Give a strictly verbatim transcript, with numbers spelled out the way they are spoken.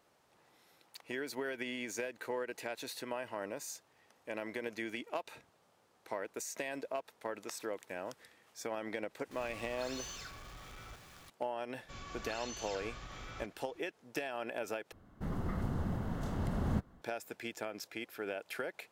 Here's where the Z cord attaches to my harness, and I'm going to do the up part, the stand up part of the stroke now. So I'm going to put my hand on the down pulley and pull it down as I pass the pitons Pete for that trick.